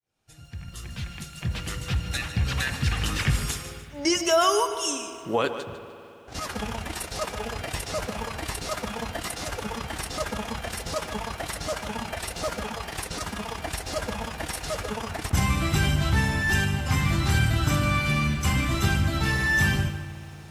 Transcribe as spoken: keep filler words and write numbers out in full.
Disco. What?